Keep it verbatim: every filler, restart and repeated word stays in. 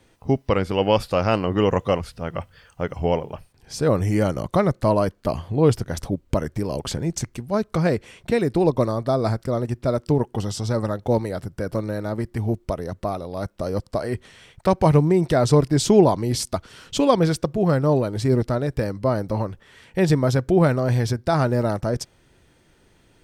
hupparin silloin vastaan, ja hän on kyllä rokannut sitä aika, aika huolella. Se on hienoa. Kannattaa laittaa Loistokästä hupparitilauksen itsekin, vaikka hei, kelit ulkona on tällä hetkellä ainakin täällä Turkkusessa sen verran komiat, ettei tonne enää vitti hupparia päälle laittaa, jotta ei tapahdu minkään sortin sulamista. Sulamisesta puheen ollen, niin siirrytään eteenpäin tuohon ensimmäiseen puheenaiheeseen tähän erään, tai itse